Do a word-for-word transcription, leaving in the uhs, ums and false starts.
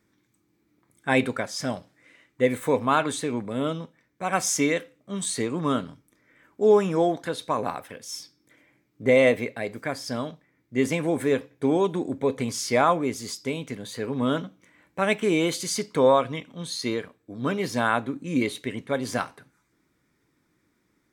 A educação deve formar o ser humano para ser um ser humano. Ou, em outras palavras, deve a educação desenvolver todo o potencial existente no ser humano para que este se torne um ser humanizado e espiritualizado.